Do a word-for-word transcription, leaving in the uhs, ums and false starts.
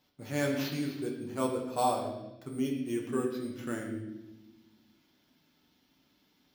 The hand seized it and held it high to meet the approaching train.